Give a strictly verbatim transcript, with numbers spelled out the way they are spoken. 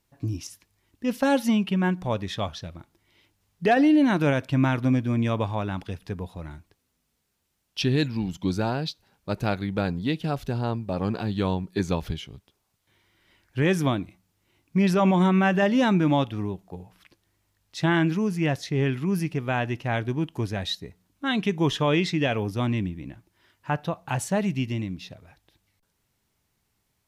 نیست. به فرض اینکه من پادشاه شوم، دلیلی ندارد که مردم دنیا به حالم قفطه بخورند. چهل روز گذشت و تقریباً یک هفته هم بر آن ایام اضافه شد. رضوانی، میرزا محمد علی هم به ما دروغ گفت. چند روزی از چهل روزی که وعده کرده بود گذشته. من که گشایشی در اوضاع نمی بینم. حتی اثری دیده نمی شود.